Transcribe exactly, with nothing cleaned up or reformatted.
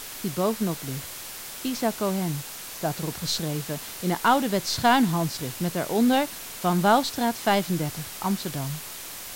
die bovenop ligt. Isa Cohen staat erop geschreven in een ouderwets schuin handschrift met daaronder Van Wouwstraat vijfendertig, Amsterdam.